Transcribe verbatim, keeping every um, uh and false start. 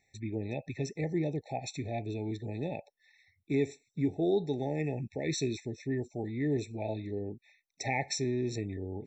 be going up because every other cost you have is always going up. If you hold the line on prices for three or four years while your taxes and your